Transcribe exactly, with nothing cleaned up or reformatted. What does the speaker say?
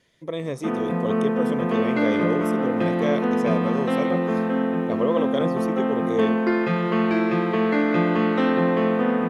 Siempre necesito y cualquier persona que venga y lo use, permanezca, o sea, luego de usarla, la vuelvo a colocar en su sitio porque